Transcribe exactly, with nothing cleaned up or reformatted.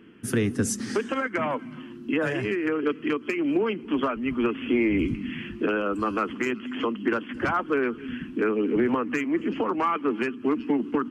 Freitas. Muito legal. E aí é. eu, eu, eu tenho muitos amigos assim uh, nas redes que são de Piracicaba. Eu, eu, eu me mantenho muito informado às vezes por, por, por